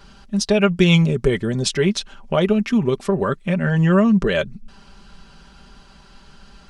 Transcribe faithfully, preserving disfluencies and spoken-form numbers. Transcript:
Instead of being a beggar in the streets, why don't you look for work and earn your own bread?